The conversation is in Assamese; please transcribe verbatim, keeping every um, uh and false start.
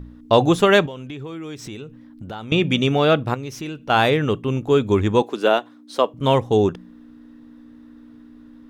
অগোচৰে বন্দী হৈ ৰৈছিল দামী বিনিময়ত ভাঙিছিল তাইৰ নতুনকৈ গঢ়িব খোজা স্বপ্নৰ সৌধ